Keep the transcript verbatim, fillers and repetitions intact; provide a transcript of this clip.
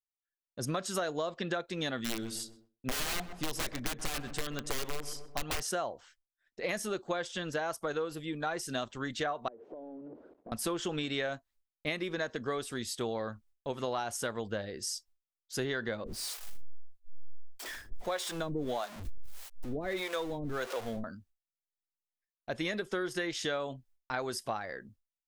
As much as I love conducting interviews, now feels like a good time to turn the tables on myself. To answer the questions asked by those of you nice enough to reach out by phone, on social media, and even at the grocery store over the last several days. So here goes. Question number one. Why are you no longer at the Horn? At the end of Thursday's show, I was fired.